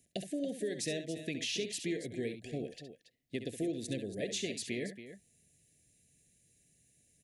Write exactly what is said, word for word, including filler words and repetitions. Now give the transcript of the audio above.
A fool, for example, thinks Shakespeare a great poet, yet the fool has never read Shakespeare.